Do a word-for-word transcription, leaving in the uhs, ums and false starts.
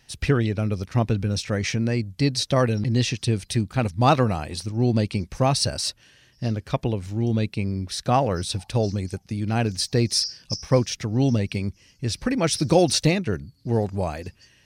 period under the Trump administration, they did start an initiative to kind of modernize the rulemaking process. And a couple of rulemaking scholars have told me that the United States approach to rulemaking is pretty much the gold standard worldwide.